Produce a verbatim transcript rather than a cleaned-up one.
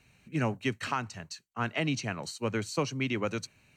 you know, give content on any channels, whether it's social media, whether it's